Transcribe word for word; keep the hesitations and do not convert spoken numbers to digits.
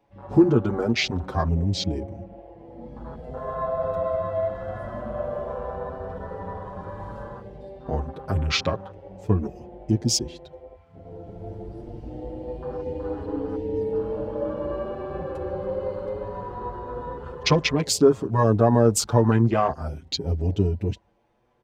Hunderte Menschen kamen ums Leben. Und eine Stadt verlor ihr Gesicht. George Wagstaff war damals kaum ein Jahr alt. Er wurde durch